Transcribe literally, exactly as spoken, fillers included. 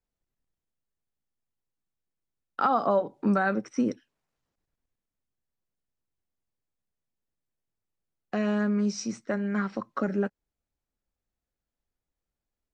اه اه بقى بكتير. آه ماشي، استنى هفكر لك.